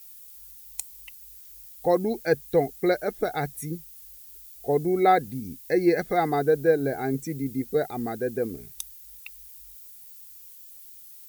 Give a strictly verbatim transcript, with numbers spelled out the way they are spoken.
Kɔɖu etɔ̃ kple eƒe ati. Kɔɖu la ɖi eye eƒe amadede le aŋutiɖiɖi ƒe amadede me.